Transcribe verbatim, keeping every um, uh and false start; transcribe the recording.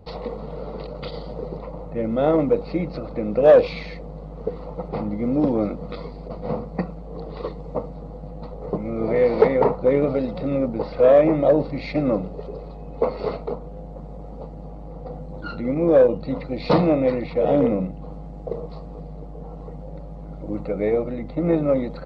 Der Mann bezieht sich den Dresch in die Gemuren. Rehre will Kinder befreien, auf die Schinnen. Die Gemuren, die Krischinnen, die Scheinen. Und der Rehre will die Kinder noch jetzt